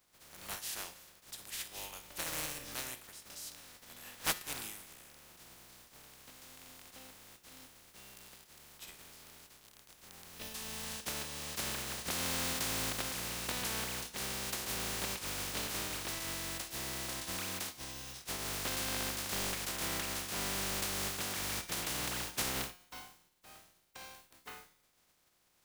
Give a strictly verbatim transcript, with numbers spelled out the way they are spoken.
Nashville to wish you all a very, very Merry Christmas and Happy New Year.